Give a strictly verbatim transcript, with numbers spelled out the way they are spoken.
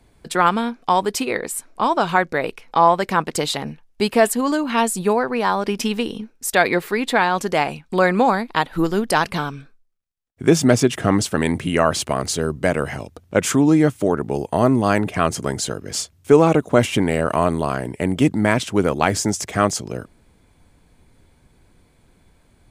The drama, all the tears, all the heartbreak, all the competition. Because Hulu has your reality T V. Start your free trial today. Learn more at hulu dot com. This message comes from N P R sponsor BetterHelp, a truly affordable online counseling service. Fill out a questionnaire online and get matched with a licensed counselor.